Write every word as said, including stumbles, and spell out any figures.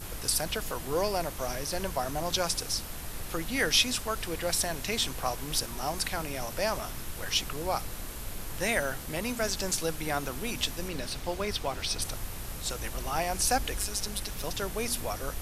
with the Center for Rural Enterprise and Environmental Justice. For years, she's worked to address sanitation problems in Lowndes County, Alabama, where she grew up. There, many residents live beyond the reach of the municipal wastewater system, so they rely on septic systems to filter wastewater